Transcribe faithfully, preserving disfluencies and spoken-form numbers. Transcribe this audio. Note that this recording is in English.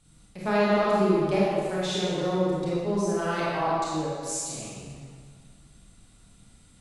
If I had thought he would get the fresh young girl with the dimples, then I ought to abstain.